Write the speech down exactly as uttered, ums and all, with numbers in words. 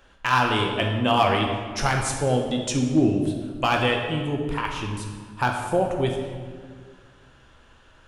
Ali and Nari, transformed into wolves by their evil passions, have fought with